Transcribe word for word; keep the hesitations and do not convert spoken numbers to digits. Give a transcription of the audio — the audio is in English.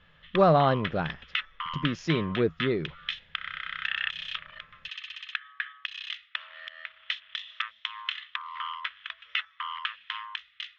Well, I'm glad to be seen with you.